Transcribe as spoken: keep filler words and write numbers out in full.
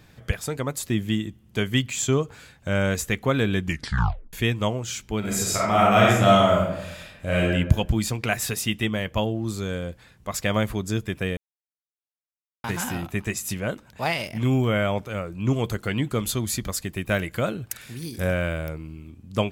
Personne, comment tu t'es vé- t'as vécu ça? Euh, c'était quoi le, le déclic? Fait, non, je suis pas nécessairement à l'aise dans euh, les propositions que la société m'impose. Euh, parce qu'avant, il faut dire, t'étais, t'étais, t'étais Steven. Ouais. Nous, euh, on, euh, nous, on t'a connu comme ça aussi parce que t'étais à l'école. Oui. Euh, donc,